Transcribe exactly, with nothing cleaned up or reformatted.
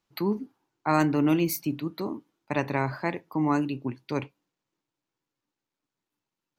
juventud abandonó el instituto para trabajar como agricultor.